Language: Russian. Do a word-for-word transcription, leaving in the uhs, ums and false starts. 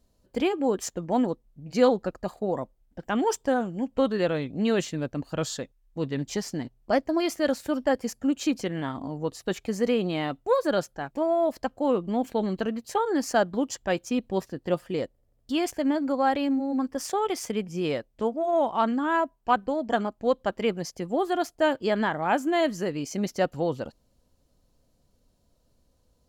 требуют, чтобы он вот делал как-то хором. Потому что, ну, тоддлеры не очень в этом хороши, будем честны. Поэтому, если рассуждать исключительно вот с точки зрения возраста, то в такой, ну, условно, традиционный сад лучше пойти после трех лет. Если мы говорим о Монтессори-среде, то она подобрана под потребности возраста, и она разная в зависимости от возраста.